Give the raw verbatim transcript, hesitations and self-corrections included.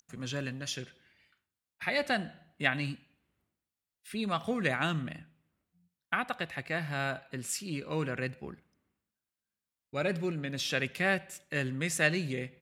في مجال النشر. حقيقة يعني في مقولة عامة أعتقد حكاها السي إي أو للريد بول، وريد بول من الشركات المثالية